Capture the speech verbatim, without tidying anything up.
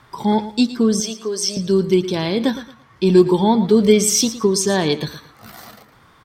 grand icosicosydodécaèdre et le grand dodécicosaèdre.